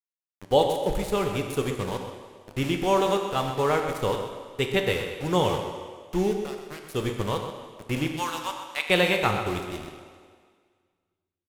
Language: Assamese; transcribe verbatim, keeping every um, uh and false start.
বক্স অফিচৰ হিট ছবিখনত দিলীপৰ লগত কাম কৰাৰ পিছত তেখেতে পুনৰ টু ছবিখনত দিলীপৰ লগত একেলগে কাম কৰিছিল।